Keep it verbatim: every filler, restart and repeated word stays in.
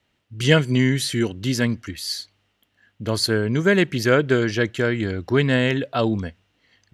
Bienvenue sur Design Plus. Dans ce nouvel épisode, j'accueille Gwenaëlle Aoumé.